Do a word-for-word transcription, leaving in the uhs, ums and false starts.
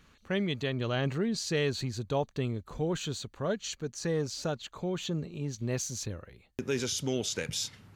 Premier Daniel Andrews says he's adopting a cautious approach, but says such caution is necessary. These are small steps.